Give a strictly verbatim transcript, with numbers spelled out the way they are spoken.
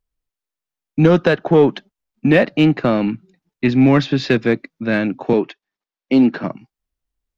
Note that, quote, net income is more specific than, quote, income.